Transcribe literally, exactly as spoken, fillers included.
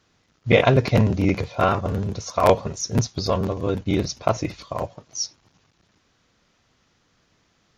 Wir alle kennen die Gefahren des Rauchens, insbesondere die des Passivrauchens.